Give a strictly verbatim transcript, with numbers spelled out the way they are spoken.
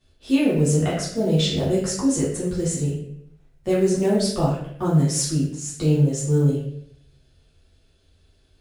Here was an explanation of exquisite simplicity. There was no spot on this sweet, stainless lily.